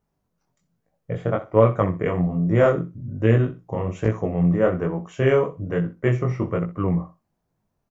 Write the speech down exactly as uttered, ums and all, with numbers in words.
Es el actual campeón mundial del Consejo Mundial de Boxeo del peso superpluma.